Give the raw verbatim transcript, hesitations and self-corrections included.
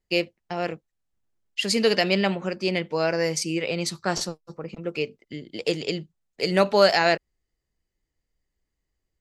que, a ver, yo siento que también la mujer tiene el poder de decidir en esos casos, por ejemplo, que el, el, el- el no poder, a ver,